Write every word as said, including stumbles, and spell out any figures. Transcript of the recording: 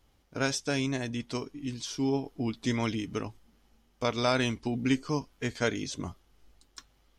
Resta inedito il suo ultimo libro, "Parlare in pubblico e carisma".